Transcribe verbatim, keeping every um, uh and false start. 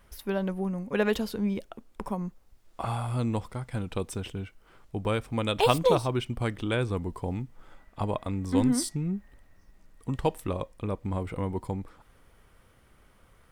für deine Wohnung? Oder welche hast du irgendwie bekommen? Ah, noch gar keine tatsächlich. Wobei, von meiner Echt Tante habe ich ein paar Gläser bekommen. Aber ansonsten... Mhm. Und Topflappen habe ich einmal bekommen.